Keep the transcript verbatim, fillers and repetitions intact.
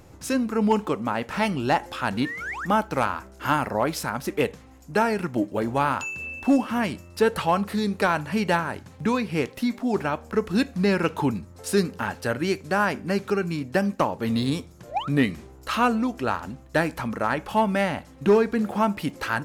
ซึ่งประมวลกฎหมายแพ่งและพาณิชย์มาตราห้าร้อยสามสิบเอ็ดได้ระบุไว้ว่าผู้ให้จะถอนคืนการให้ได้ด้วยเหตุที่ผู้รับประพฤติเนรคุณซึ่งอาจจะเรียกได้ในกรณีดังต่อไปนี้ หนึ่ง. ถ้าลูกหลานได้ทำร้ายพ่อแม่โดยเป็นความผิดฐาน